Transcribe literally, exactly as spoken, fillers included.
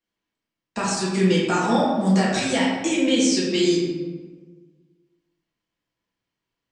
Parce que mes parents m'ont appris à aimer ce pays.